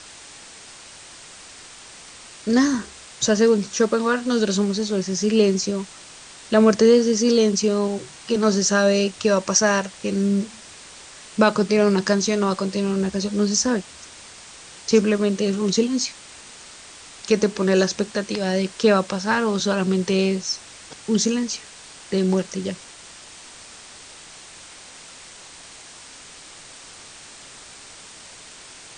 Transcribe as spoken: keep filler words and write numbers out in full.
Nada. O sea, según Schopenhauer, nosotros somos eso, ese silencio. La muerte es ese silencio que no se sabe qué va a pasar, que n- va a continuar una canción, no va a continuar una canción, no se sabe. Simplemente es un silencio que te pone la expectativa de qué va a pasar o solamente es un silencio de muerte ya.